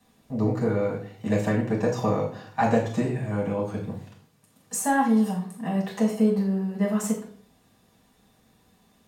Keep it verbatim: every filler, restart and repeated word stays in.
Donc euh, il a fallu peut-être euh, adapter euh, le recrutement. Ça arrive, euh, tout à fait, de, d'avoir cette